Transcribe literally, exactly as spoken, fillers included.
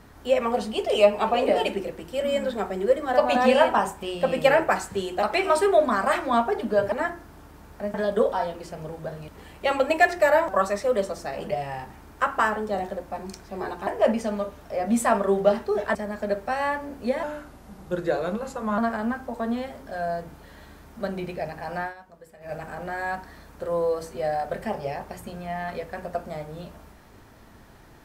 Ya emang harus gitu ya, ngapain iya. juga dipikir-pikirin, hmm. terus ngapain juga dimarah-marahin. Kepikiran pasti. Kepikiran pasti. Tapi, tapi maksudnya mau marah, mau apa juga, karena adalah doa yang bisa merubah gitu. Yang penting kan sekarang prosesnya udah selesai. Udah. Apa rencana ke depan sama anak-anak? Nggak bisa, ya bisa merubah tuh rencana ke depan, ya berjalan lah sama anak-anak, pokoknya uh, mendidik anak-anak, ngebesarin anak-anak, terus ya berkarya pastinya, ya kan tetap nyanyi.